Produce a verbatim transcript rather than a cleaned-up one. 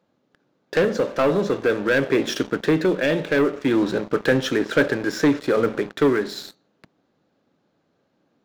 Tens of thousands of them rampage to potato and carrot fields and potentially threaten the safety of Olympic tourists.